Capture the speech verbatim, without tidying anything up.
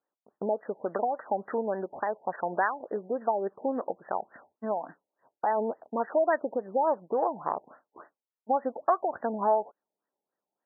met je gebruik van toen en de prijs van vandaag is dit waar je toen op zat. Ja. En, maar voordat ik het zelf door had, was ik ook echt een hoog